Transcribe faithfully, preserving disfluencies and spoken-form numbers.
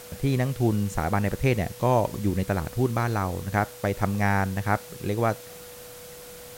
ที่นักทุนสถาบันในประเทศเนี่ยก็อยู่ในตลาดหุ้นบ้านเรานะครับไปทำงานนะครับเรียกว่า